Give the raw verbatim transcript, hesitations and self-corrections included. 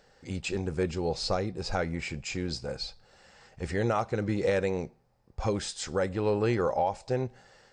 Each individual site is how you should choose this. If you're not going to be adding posts regularly or often,